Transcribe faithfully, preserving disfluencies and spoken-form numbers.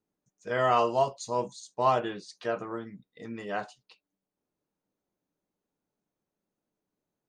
There are lots of spiders gathering in the attic.